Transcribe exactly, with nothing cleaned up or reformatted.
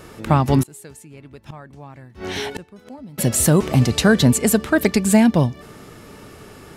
problems associated with hard water. The performance of soap and detergents is a perfect example.